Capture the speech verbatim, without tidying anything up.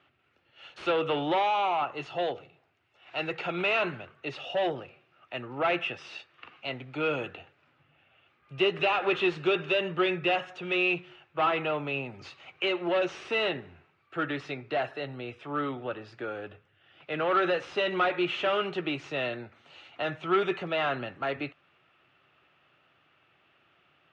So the law is holy, and the commandment is holy and righteous and good. Did that which is good then bring death to me? By no means. It was sin producing death in me through what is good, in order that sin might be shown to be sin, and through the commandment might be